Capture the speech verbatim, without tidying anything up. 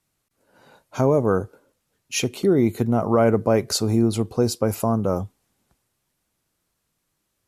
However, Shaqiri could not ride a bike so he was replaced by Fonda.